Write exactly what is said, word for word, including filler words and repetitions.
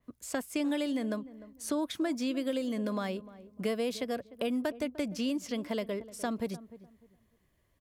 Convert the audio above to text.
സസ്യങ്ങളിൽ നിന്നും സൂക്ഷ്മജീവികളിൽ നിന്നുമായി ഗവേഷകർ എൺപത്തെട്ട് ജീൻ ശൃംഖലകൾ സംഭരിച്ചു.